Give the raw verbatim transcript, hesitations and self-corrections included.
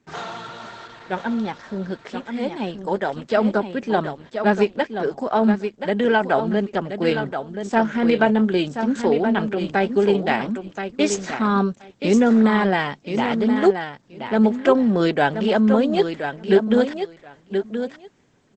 Đoạn âm nhạc hừng hực khí thế này cổ động cho ông Gough Whitlam và việc đắc cử của ông đã đưa lao động lên cầm quyền. Sau hai mươi ba năm liền, chính phủ nằm trong tay của liên đảng. It's time, hiểu nôm na là đã đến lúc, là một trong mười đoạn ghi âm mới nhất được đưa được đưa